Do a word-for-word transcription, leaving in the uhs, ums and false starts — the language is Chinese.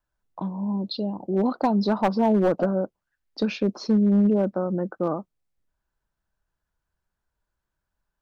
哦，这样，我感觉好像我的就是听音乐的那个